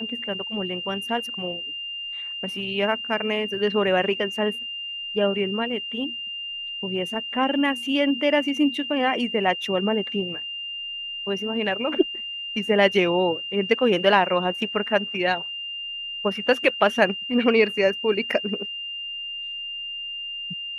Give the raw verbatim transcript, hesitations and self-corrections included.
que es quedando como lengua en salsa, como así esa carne de, de sobrebarriga en salsa. Y abrió el maletín, cogí esa carne así entera, así sin chuspa ni nada, y se la echó al maletín, man. ¿Puedes imaginarlo? Y se la llevó, gente cogiendo la roja así por cantidad. Cositas que pasan en las universidades públicas.